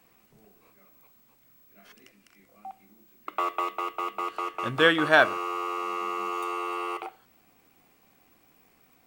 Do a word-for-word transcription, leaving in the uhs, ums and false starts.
And there you have it.